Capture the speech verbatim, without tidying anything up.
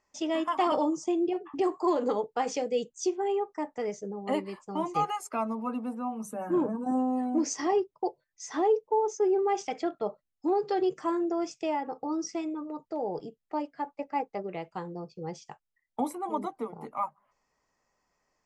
私が行った温泉旅、旅行の場所で一番良かったです、登え、別温本当泉。ですか？登別温泉。うん。もうええ、最高、最高すぎました。ちょっと本当に感動して、あの、温泉の素をいっぱい買って帰ったぐらい感動しました。温泉の素なんか、って売って、あ、